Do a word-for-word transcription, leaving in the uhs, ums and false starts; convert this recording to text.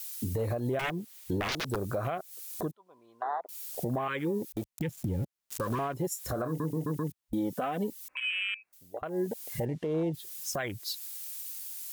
देहल्यां लालदुर्गः कुतुबमीनार हुमायूं इत्यस्य समाधिस्थलम् एतानि world heritage sites